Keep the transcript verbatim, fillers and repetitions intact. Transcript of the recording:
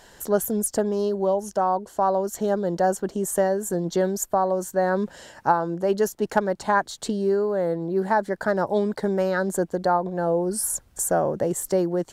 listens to me. Will's dog follows him and does what he says, and Jim's follows them. Um, they just become attached to you, and you have your kind of own commands that the dog knows, so they stay with